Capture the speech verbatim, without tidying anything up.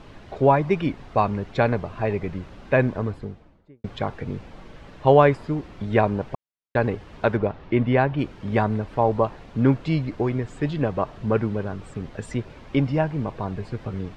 ꯈ꯭ꯋꯥꯏꯗꯒꯤ ꯄꯥꯝꯅ ꯆꯥꯅꯕ ꯍꯥꯏꯔꯒꯗꯤ ꯇꯟ ꯑꯃꯁꯨꯡ ꯆꯦꯡ ꯆꯥꯛꯀꯅꯤ꯫ ꯍꯋꯥꯏꯁꯨ ꯌꯥꯝꯅ ꯄꯥꯝꯅ ꯆꯥꯅꯩ, ꯑꯗꯨꯒ ꯏꯟꯗꯤꯌꯥꯒꯤ ꯌꯥꯝꯅ ꯐꯥꯎꯕ ꯅꯨꯡꯇꯤꯒꯤ ꯑꯣꯏꯅ ꯁꯤꯖꯤꯟꯅꯕ ꯃꯔꯨ ꯃꯔꯥꯡꯁꯤꯡ ꯑꯁꯤ ꯏꯟꯗꯤꯌꯥꯒꯤ ꯃꯄꯥꯟꯗꯁꯨ ꯐꯪꯏ꯫